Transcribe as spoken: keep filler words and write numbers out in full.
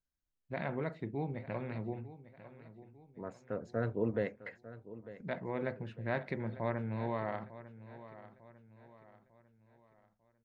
لا، أنا بقول لك هجوم، احنا قلنا هجوم. ما است- سمعتك بتقول باك. لا، بقول لك مش متأكد من حوار إن هو